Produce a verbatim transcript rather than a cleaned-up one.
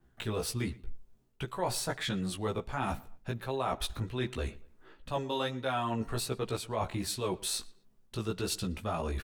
miraculous leap, to cross sections where the path had collapsed completely, tumbling down precipitous rocky slopes to the distant valley